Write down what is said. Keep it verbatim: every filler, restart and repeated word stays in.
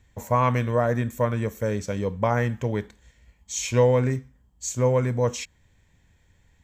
farming right in front of your face and you're buying to it slowly, slowly but